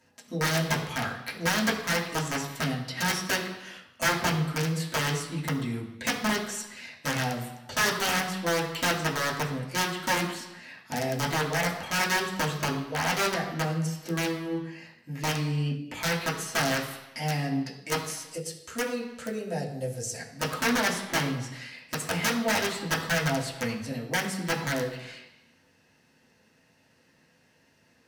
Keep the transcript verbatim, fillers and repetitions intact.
Landa Park. Landa Park is this fantastic open green space. You can do picnics. They have playgrounds for kids of all different age groups. Uh, they do a lot of parties. There's the water that runs through the park itself, and it's it's pretty pretty magnificent. The Cornell Springs, it's the headwaters of the Cornell Springs, and it runs through the park.